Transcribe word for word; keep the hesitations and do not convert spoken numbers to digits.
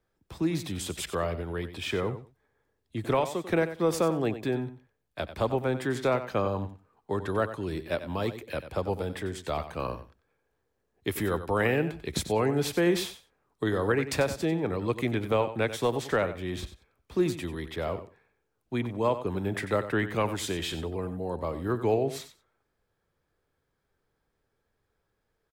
Please do subscribe and rate the show. You could also connect with us on LinkedIn at pebble ventures dot com or directly at mike at pebble ventures dot com. If you're a brand exploring the space, or you're already testing and are looking to develop next-level strategies, please do reach out. We'd welcome an introductory conversation to learn more about your goals,